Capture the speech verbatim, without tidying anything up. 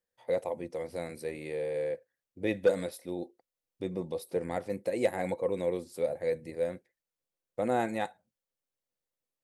حاجات عبيطة مثلا زي آه، بيض بقى مسلوق، بيض بالبسطرمة، عارف انت اي حاجة، مكرونة رز بقى الحاجات دي فاهم. فانا يعني